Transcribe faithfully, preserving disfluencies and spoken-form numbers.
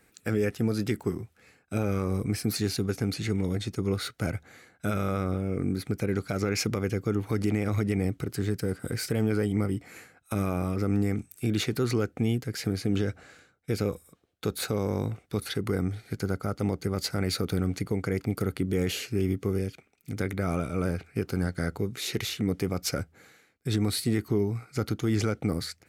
Evi, já ti moc děkuju. Uh, myslím si, že si vůbec nemusíš omlouvat, že to bylo super. Uh, my jsme tady dokázali se bavit jako hodiny a hodiny, protože to je extrémně zajímavý. A za mě, i když je to zletný, tak si myslím, že je to to, co potřebujeme. Je to taková ta motivace a nejsou to jenom ty konkrétní kroky, běž, dej výpověď a tak dále, ale je to nějaká jako širší motivace. Takže moc ti děkuju za tu tvoji vzletnost.